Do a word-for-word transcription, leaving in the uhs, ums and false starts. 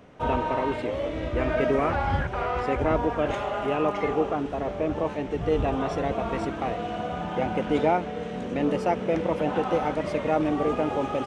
dan para usia. Yang kedua, segera buka dialog terbuka antara Pemprov N T T dan masyarakat Pesipai. Yang ketiga, mendesak Pemprov N T T agar segera memberikan kompensasi